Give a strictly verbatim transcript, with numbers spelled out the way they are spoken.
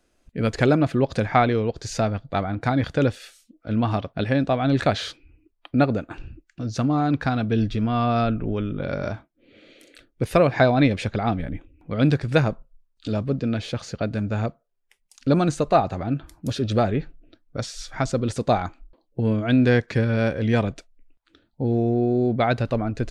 إذا تكلمنا في الوقت الحالي والوقت السابق طبعا كان يختلف المهر. الحين طبعا الكاش نقدا، زمان كان بالجمال وال بالثروة الحيوانية بشكل عام يعني. وعندك الذهب، لابد أن الشخص يقدم ذهب لما نستطاع، طبعا مش إجباري بس حسب الاستطاعة. وعندك اليرد، وبعدها طبعا